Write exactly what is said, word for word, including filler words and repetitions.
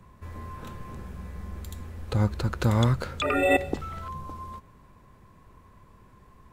Так, так, так.